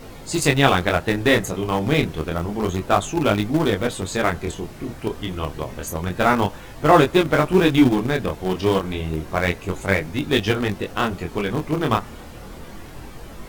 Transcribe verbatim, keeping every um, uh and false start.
Si segnala anche la tendenza ad un aumento della nuvolosità sulla Liguria e verso sera anche su tutto il nord-ovest. Aumenteranno però le temperature diurne dopo giorni parecchio freddi, leggermente anche quelle notturne, ma